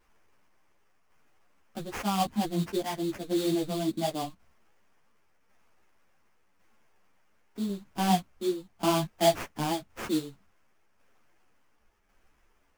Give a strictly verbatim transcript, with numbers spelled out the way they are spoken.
For the salt having two atoms of a univalent metal. E I E R S I C